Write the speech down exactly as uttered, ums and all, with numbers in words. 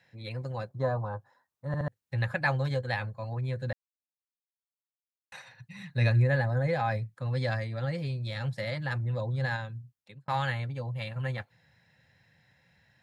Dạng tôi ngồi tôi chơi mà. Ờ, chừng nào khách đông tôi vô tôi làm, còn bao nhiêu tôi để là gần như đã làm quản lý rồi. Còn bây giờ thì quản lý thì nhà ông sẽ làm nhiệm vụ như là kiểm kho này, ví dụ hàng hôm nay nhập